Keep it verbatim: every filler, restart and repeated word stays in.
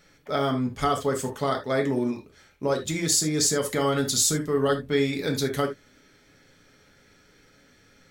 um, pathway for Clark Laidlaw? Like, do you see yourself going into Super Rugby, into coach?